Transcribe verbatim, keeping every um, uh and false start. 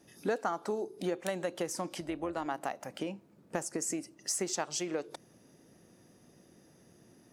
Là, tantôt, il y a plein de questions qui déboulent dans ma tête, OK? Parce que c'est, c'est chargé, là.